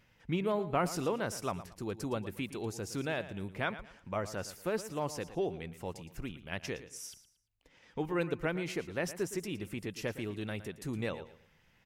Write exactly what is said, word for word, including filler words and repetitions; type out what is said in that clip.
Meanwhile, Barcelona slumped to a two one defeat to Osasuna at the Nou Camp, Barca's first loss at home in forty-three matches. Over in the Premiership, Leicester City defeated Sheffield United two nil.